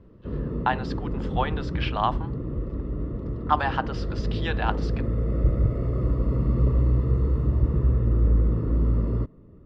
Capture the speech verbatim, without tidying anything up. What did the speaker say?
eines guten Freundes geschlafen. Aber er hat es riskiert, er hat es ge